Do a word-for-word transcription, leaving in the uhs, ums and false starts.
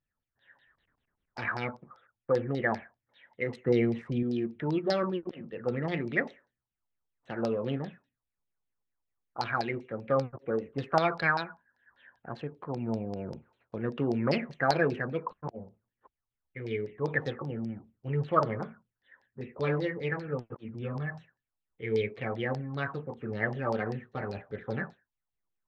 Ajá, pues mira, este, si tú ya domi dominas el inglés, o sea, lo dominas, ajá, listo. Entonces, pues yo estaba acá hace como, ponle tú un mes, estaba revisando como, eh, tuve que hacer como un, un informe, ¿no? De cuáles eran los idiomas eh, que había más oportunidades laborales para las personas.